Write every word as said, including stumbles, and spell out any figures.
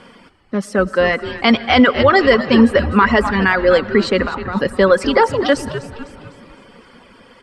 That's so good. And and one of the things that my husband and I really appreciate about Prophet Phil is he doesn't just